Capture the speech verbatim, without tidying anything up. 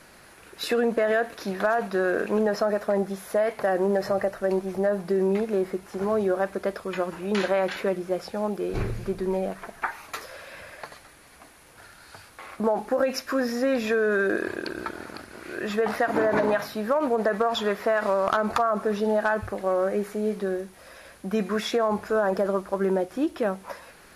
sur une période qui va de mille neuf cent quatre-vingt-dix-sept à mille neuf cent quatre-vingt-dix-neuf deux mille, et effectivement il y aurait peut-être aujourd'hui une réactualisation des, des données à faire. Bon, pour exposer, je, je vais le faire de la manière suivante. Bon, d'abord je vais faire un point un peu général pour essayer de déboucher un peu un cadre problématique.